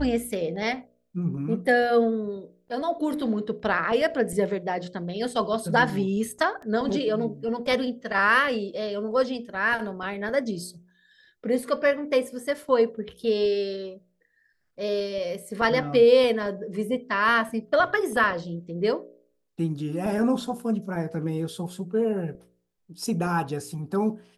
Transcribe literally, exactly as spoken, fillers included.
conhecer, né? Uhum. Então, eu não curto muito praia, para dizer a verdade também. Eu só gosto da Também não. vista, não de, eu não, eu não quero entrar e é, eu não gosto de entrar no mar, nada disso. Por isso que eu perguntei se você foi, porque é, se vale a Não, pena visitar, assim, pela paisagem, entendeu? entendi. É, eu não sou fã de praia também, eu sou super cidade, assim. Então,